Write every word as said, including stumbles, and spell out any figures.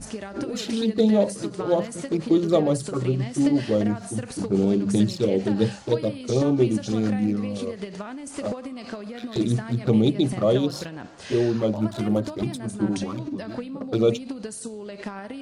Poxa, ele tem al- eu acho que tem coisas a mais para ver do que o Bayern de Munich, né? Ele tem esse algo, ele é forte atacando, ele tem ali a, a- ele, ele também tem praias, eu imagino que seja mais quente do que o Uruguai, inclusive, apesar de